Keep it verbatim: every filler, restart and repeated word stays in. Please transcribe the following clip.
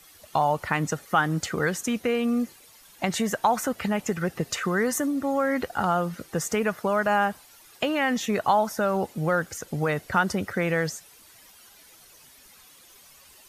all kinds of fun touristy things. And she's also connected with the tourism board of the state of Florida. And she also works with content creators.